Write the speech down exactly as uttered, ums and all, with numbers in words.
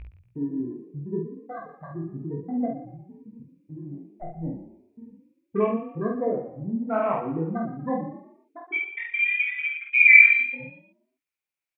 그럼 그런데 우리나라 원래는 이거